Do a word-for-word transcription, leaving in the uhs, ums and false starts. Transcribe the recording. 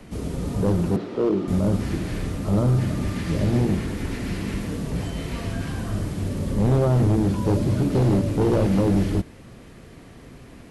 dan betul masih ah yakni anyone who specifically prayed by the